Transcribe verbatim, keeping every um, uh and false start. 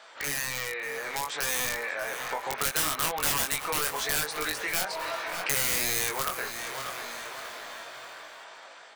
que hemos eh, pues completado, ¿no? Un abanico de posibilidades turísticas que, bueno, que, bueno,